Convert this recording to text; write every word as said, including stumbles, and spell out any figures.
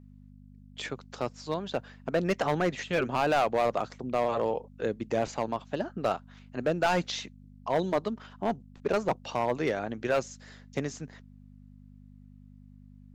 Çok tatsız olmuş da. Ya ben net almayı düşünüyorum. Hala bu arada aklımda var o e, bir ders almak falan da. Yani ben daha hiç almadım ama biraz da pahalı ya. Yani biraz senin